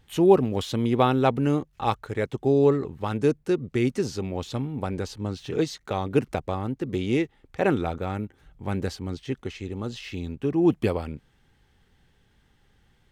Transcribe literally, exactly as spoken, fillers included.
ژور موسم یِوان لَبنہٕ اکھ رٮ۪تہٕ کول ونٛدٕ تہٕ بیٚیہِ تہِ زٕ موسم ونٛدس منٛز چھِ أسۍ کانٛگٕر تپان تہٕ بیٚیہِ پھٮ۪رن لاگان ونٛدس منٛز چھِ کٔشیٖرِ منٛز شیٖن تہٕ روٗد پٮ۪وان